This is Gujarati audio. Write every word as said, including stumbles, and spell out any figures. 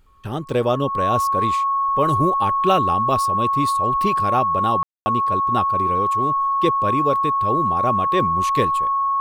શાંત રહેવાનો પ્રયાસ કરીશ, પણ હું આટલા લાંબા સમયથી સૌથી ખરાબ બનાવ બનવાની કલ્પના કરી રહ્યો છું કે પરિવર્તિત થવું મારા માટે મુશ્કેલ છે.